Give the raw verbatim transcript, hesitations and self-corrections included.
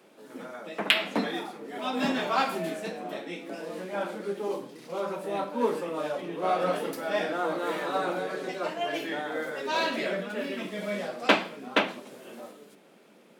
Va bene, Wagner, senti lì. Ragazzi, subito, guarda fuori la corsa, guarda, no, no, no, no,